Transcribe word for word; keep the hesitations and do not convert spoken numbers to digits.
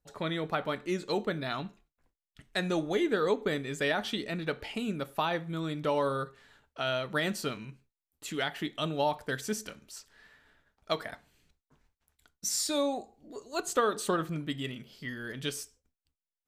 Colonial Pipeline is open now. And the way they're open is they actually ended up paying the five million dollars uh, ransom to actually unlock their systems. Okay. So let's start sort of from the beginning here and just